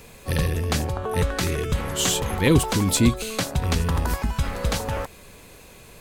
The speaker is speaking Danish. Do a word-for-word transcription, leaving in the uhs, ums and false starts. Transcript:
at vores erhvervspolitik